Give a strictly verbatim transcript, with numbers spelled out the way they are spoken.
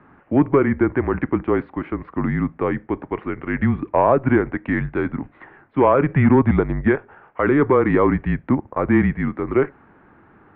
ಹೋದ ಬಾರಿ ಇದ್ದಂತೆ ಮಲ್ಟಿಪಲ್ ಚಾಯ್ಸ್ ಕ್ವಶನ್ಸ್ಗಳು ಇರುತ್ತಾ, ಇಪ್ಪತ್ತು ಪರ್ಸೆಂಟ್ ರೆಡ್ಯೂಸ್ ಆದರೆ ಅಂತ ಕೇಳ್ತಾ ಇದ್ರು. ಸೊ ಆ ರೀತಿ ಇರೋದಿಲ್ಲ ನಿಮಗೆ. ಹಳೆಯ ಬಾರಿ ಯಾವ ರೀತಿ ಇತ್ತು ಅದೇ ರೀತಿ ಇರುತ್ತೆ. ಅಂದರೆ